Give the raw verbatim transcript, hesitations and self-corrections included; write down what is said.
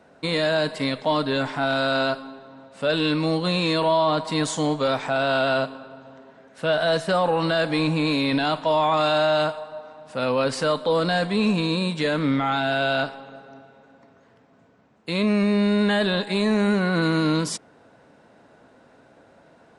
قدحا فالمغيرات صبحا فأثرن به نقعا فوسطن به جمعا إن الإنسان